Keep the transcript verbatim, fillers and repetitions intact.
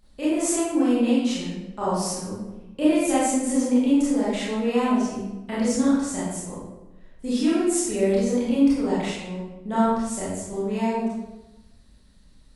In the same way, nature, also, in its essence is an intellectual reality, and is not sensible. The human spirit is an intellectual, not sensible reality.